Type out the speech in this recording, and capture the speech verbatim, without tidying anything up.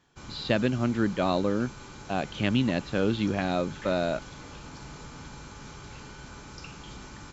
seven hundred dollar uh, caminetos. You have uh,